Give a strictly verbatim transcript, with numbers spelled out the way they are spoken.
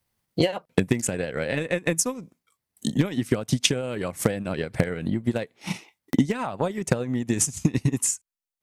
Yep. And things like that, right? And, and and so, you know, if you're a teacher, your friend, or your parent, you'll be like, yeah, why are you telling me this? It's